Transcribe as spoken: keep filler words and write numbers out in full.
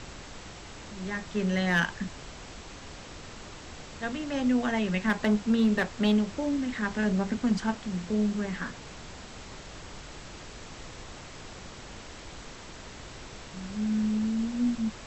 อยากกินเลยอะแล้วมีเมนูอะไรอยู่ไหมคะเป็นมีแบบเมนูกุ้งไหมคะเพิ่นว่าเป็นคนชอบกินกุ้งด้วยค่ะอืม